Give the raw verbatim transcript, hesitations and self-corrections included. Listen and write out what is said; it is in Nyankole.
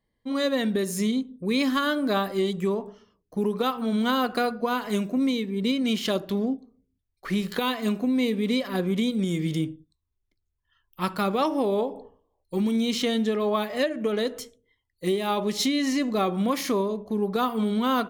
Omwebembezi w'eihanga eryo kuruga omu mwaka gwa enkumi ibiri n'ishatu kuhika enkumi ibiri abiri n'ibiri. Akabaho omunyeshengyero wa Eldoret eya bukiizi bwa bumosho kuruga omu mwaka